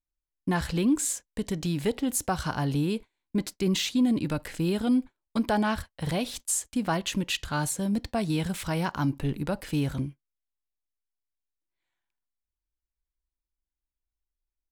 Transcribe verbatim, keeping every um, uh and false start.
Nach links bitte die Wittelsbacher Allee mit den Schienen überqueren und danach rechts die Waldschmidtstraße mit barrierefreier Ampel überqueren.